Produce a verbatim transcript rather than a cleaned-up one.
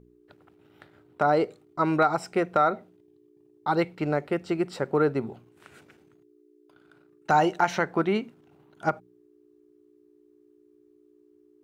তাই আমরা আজকে তার আরেকটি নাকে চিকিৎসা করে দিব। তাই আশা করি